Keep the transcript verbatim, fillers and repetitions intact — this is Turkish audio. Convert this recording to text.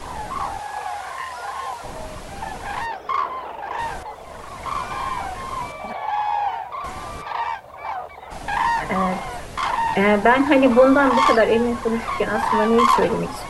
Evet. Ee, ben hani bundan bu kadar emin konuşurken aslında neyi söylemek istiyorum?